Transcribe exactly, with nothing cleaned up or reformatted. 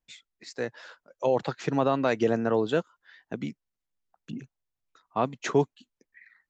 işte ortak firmadan da gelenler olacak. Ya bir, bir abi çok